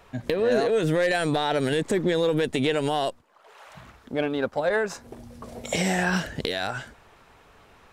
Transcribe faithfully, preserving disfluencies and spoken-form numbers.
It was yep. it was right on bottom, and it took me a little bit to get him up. I'm gonna need a pliers? Yeah, yeah.